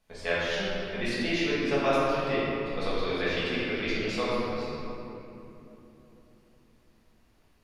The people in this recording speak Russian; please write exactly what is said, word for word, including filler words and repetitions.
Общин обеспечивает безопасность людей, способствует защите их жизни и собственности.